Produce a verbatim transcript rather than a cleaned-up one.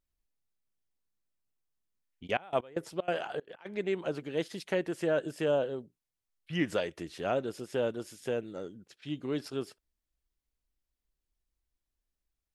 Ja, aber jetzt mal äh, angenehm, also Gerechtigkeit ist ja, ist ja äh, vielseitig, ja. Das ist ja, das ist ja ein, äh, viel größeres